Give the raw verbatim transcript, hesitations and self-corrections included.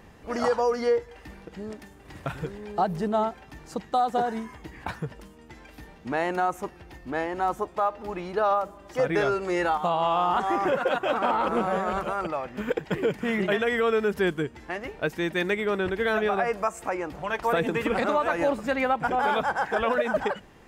ਕੁੜੀਏ ਬੌਲੀਏ ਅੱਜ ਨਾ ਸੁੱਤਾ ਸਾਰੀ ਮੈਂ ਨਾ मैं ना सुता पूरी रात के दिल मेरा लो जी ठीक है की कौन है स्टेज पे हैं जी स्टेज पे इन्ने की कौन है उनके गाने आते बस था ही हुन एक बार हिंदी च ए तो बाद कोर्स चली जाता चलो चलो हुन हिंदी